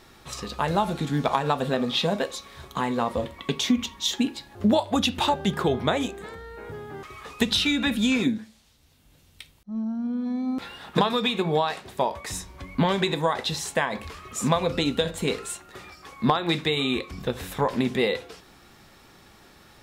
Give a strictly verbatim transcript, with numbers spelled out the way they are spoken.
I love a good rhubarb. I love a lemon sherbet. I love a, a toot sweet. What would your pub be called, mate? The Tube of You. Mm. Mine would be the White Fox. Mine would be the Righteous Stag. Mine would be the Tits. Mine would be the Throttney Bit.